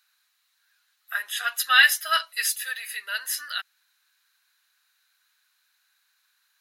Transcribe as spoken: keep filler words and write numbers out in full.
Ein Schatzmeister ist für die Finanzen